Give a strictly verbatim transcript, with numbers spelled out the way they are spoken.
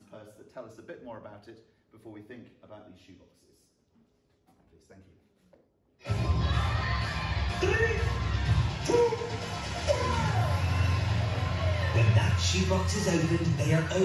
purse that tell us a bit more about it before we think about these shoeboxes. Please, thank you. Three, two, one. When that shoebox is opened, they are open.